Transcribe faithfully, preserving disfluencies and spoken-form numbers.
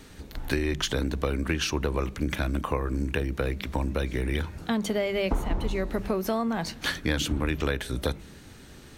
They extend the boundaries so development can occur in Derrybeg, Bunbeg area. And today they accepted your proposal on that? Yes, I'm very delighted that